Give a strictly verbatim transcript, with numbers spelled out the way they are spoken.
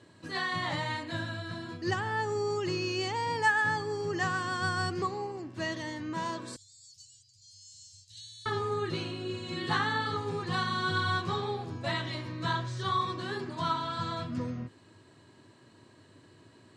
Là où lit et là où là, mon père est marche. Là où lit, là où là, mon père est marchand de noix. Mon